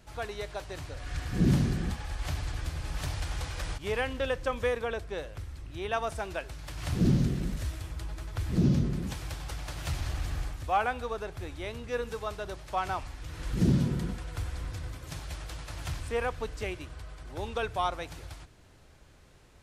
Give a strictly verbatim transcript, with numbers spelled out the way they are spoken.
மக்கள் இயக்கத்திற்கு இரண்டு லட்சம் பேர்களுக்கு இலவசங்கள் வழங்குவதற்கு எங்கிருந்து வந்தது பணம்? சிறப்பு செய்தி உங்கள் பார்வைக்கு.